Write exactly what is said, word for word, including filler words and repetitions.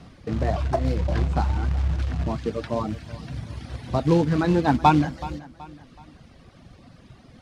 เป็นแบบให้นักศึกษามอศิลปากรวาดรูปใช่ไหมมีการปั้นนะ